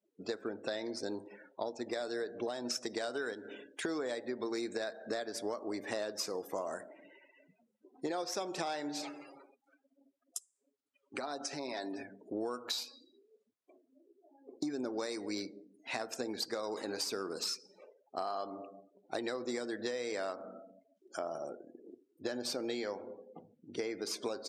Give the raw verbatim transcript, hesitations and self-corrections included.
different things, and altogether it blends together, and truly I do believe that that is what we've had so far. You know, sometimes God's hand works even the way we have things go in a service. Um, I know the other day uh, uh, Dennis O'Neill gave a split